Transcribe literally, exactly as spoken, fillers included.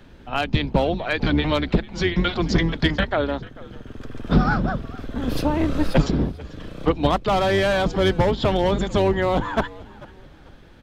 Ah, den Baum, Alter, nehmen wir eine Kettensäge mit und sägen mit Ding weg, Alter. Wahrscheinlich. Mit dem Radlader hier erstmal den Baumstamm rausgezogen, Junge.